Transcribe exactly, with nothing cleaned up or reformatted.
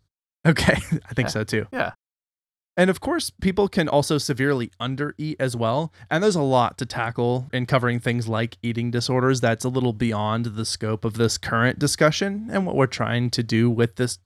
Okay, I think yeah. so too. Yeah. And of course, people can also severely undereat as well. And there's a lot to tackle in covering things like eating disorders that's a little beyond the scope of this current discussion and what we're trying to do with this